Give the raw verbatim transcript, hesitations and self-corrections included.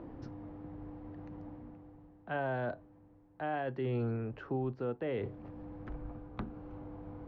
Uh, adding to the day